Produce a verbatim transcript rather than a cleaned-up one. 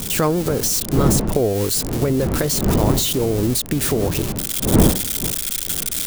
Thromvus must pause when the press pass yawns before him.